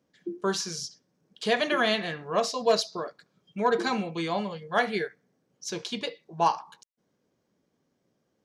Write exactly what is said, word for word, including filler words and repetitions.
versus Kevin Durant and Russell Westbrook. More to come will be only right here, so keep it locked.